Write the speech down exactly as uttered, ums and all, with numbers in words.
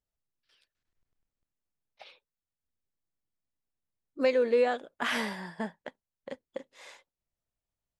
ไม่รู้เรื่อง